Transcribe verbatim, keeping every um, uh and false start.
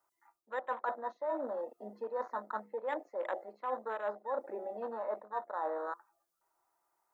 В этом отношении интересам Конференции отвечал бы разбор применения этого правила.